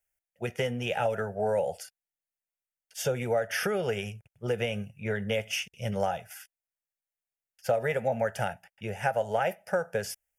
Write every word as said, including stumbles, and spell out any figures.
within the outer world. So you are truly living your niche in life. So I'll read it one more time. You have a life purpose